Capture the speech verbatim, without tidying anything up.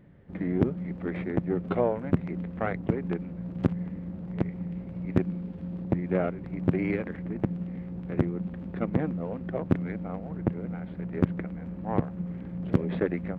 to you. He appreciated your calling it. He frankly didn't, he didn't, he doubted he'd be interested, that he would come in though and talk to me if I wanted to, and I said, yes, come in tomorrow. So he said he'd come